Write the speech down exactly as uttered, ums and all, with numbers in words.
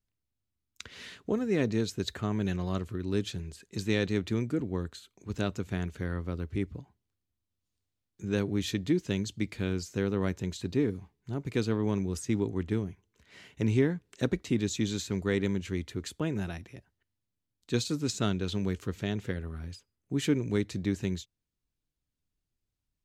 One of the ideas that's common in a lot of religions is the idea of doing good works without the fanfare of other people. That we should do things because they're the right things to do, not because everyone will see what we're doing. And here, Epictetus uses some great imagery to explain that idea. Just as the sun doesn't wait for fanfare to rise, we shouldn't wait to do things